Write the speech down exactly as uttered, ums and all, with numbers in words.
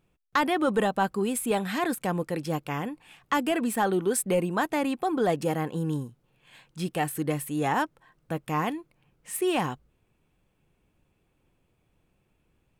Ada beberapa kuis yang harus kamu kerjakan agar bisa lulus dari materi pembelajaran ini. Jika sudah siap, tekan siap.